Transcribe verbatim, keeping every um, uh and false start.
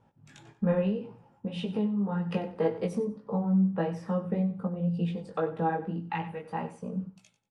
Marie, Michigan market that isn't owned by Sovereign Communications or Darby Advertising.